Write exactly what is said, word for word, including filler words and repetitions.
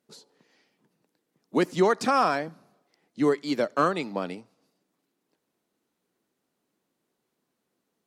With your time, you are either earning money